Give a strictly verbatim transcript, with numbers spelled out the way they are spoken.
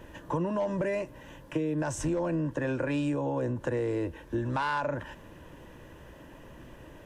con un hombre que nació entre el río, entre el mar,